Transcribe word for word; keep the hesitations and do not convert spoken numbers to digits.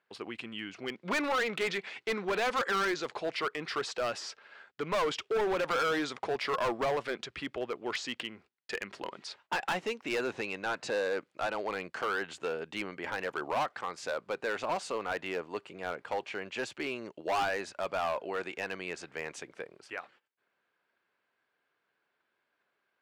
that we can use when, when we're engaging in whatever areas of culture interest us the most, or whatever areas of culture are relevant to people that we're seeking to influence. I, I think the other thing, and not to, I don't want to encourage the demon behind every rock concept, but there's also an idea of looking out at culture and just being wise about where the enemy is advancing things. Yeah.